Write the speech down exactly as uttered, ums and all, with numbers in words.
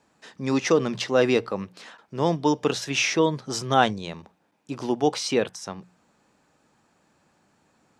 неученым человеком, но он был просвещен знанием и глубок сердцем.